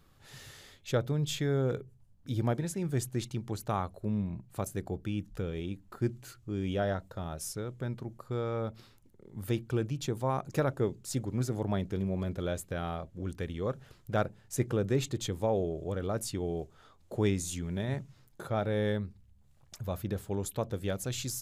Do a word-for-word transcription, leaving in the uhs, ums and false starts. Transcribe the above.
Și atunci e mai bine să investești timpul ăsta acum față de copiii tăi cât îi ai acasă, pentru că vei clădi ceva, chiar dacă, sigur, nu se vor mai întâlni momentele astea ulterior, dar se clădește ceva, o, o relație, o coeziune care va fi de folos toată viața și